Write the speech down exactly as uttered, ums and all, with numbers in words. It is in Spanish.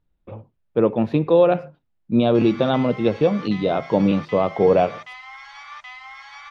pero con cinco horas me habilitan la monetización y ya comienzo a cobrar.